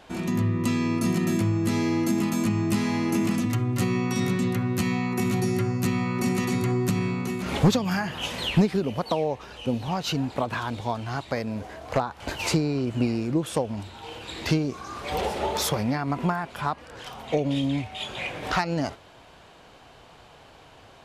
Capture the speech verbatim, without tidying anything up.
ผู้ชมฮะนี่คือหลวงพ่อโตหลวงพ่อชินประทานพรนะเป็นพระที่มีรูปทรงที่สวยงามมากๆครับองค์ท่านเนี่ย